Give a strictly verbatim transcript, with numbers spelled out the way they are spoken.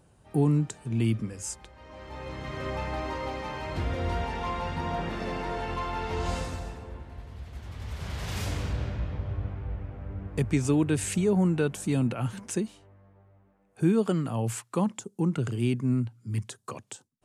und Leben ist. Episode vierhundertvierundachtzig: Hören auf Gott und reden mit Gott.